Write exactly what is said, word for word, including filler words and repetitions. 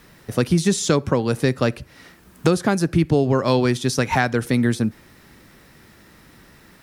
Like, he's just so prolific. Like, those kinds of people were always just like had their fingers in.